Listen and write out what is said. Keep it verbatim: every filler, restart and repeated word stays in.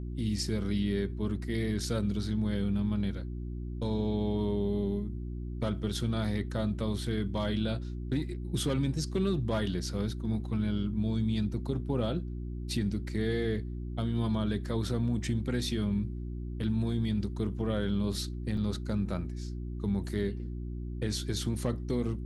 y se ríe porque Sandro se mueve de una manera, o tal personaje canta o se baila. Usualmente es con los bailes, ¿sabes? Como con el movimiento corporal. Siento que a mi mamá le causa mucha impresión el movimiento corporal en los, en los cantantes. Como que es, es un factor